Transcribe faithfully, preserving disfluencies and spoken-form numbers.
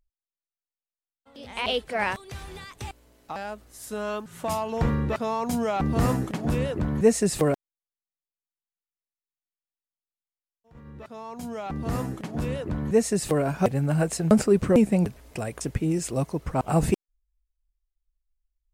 Acre. I have some followed by Conrad Pumpkin. This is for Conrad Pumpkin. This is for a hut in the Hudson Monthly Pro. Anything like recipes, local pro. I'll